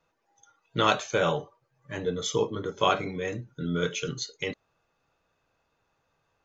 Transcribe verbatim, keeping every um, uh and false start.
Night fell, and an assortment of fighting men and merchants entered.